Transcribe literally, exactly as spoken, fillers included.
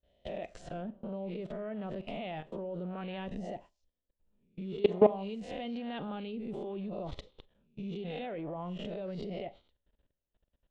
Alexa, and I'll give her another cat for all the money I possess. You did wrong in spending that money before you got it. You did very wrong to go into debt.